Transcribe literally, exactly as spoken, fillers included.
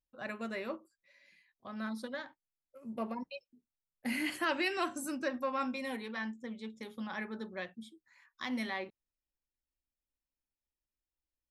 Araba da yok. Ondan sonra babam haberin olsun tabii babam beni arıyor. Ben de tabii cep telefonu arabada bırakmışım. Anneler